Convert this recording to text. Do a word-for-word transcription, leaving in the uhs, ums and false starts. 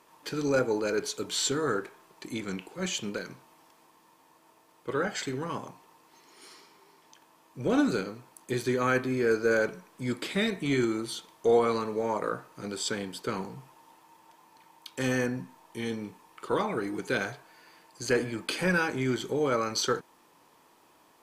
to the level that it's absurd to even question them, but are actually wrong. One of them is the idea that you can't use oil and water on the same stone, and in corollary with that is that you cannot use oil on certain